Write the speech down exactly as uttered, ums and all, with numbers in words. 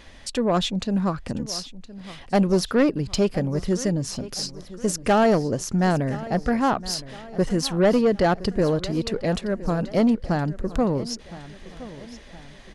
Mister Washington Hawkins, and was greatly taken with his innocence, his guileless manner, and perhaps with his ready adaptability to enter upon any plan proposed.